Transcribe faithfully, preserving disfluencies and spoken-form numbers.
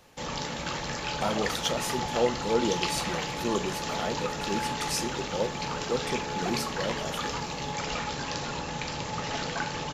I was just in town earlier this year, so it is kind of crazy to think about what took place right after.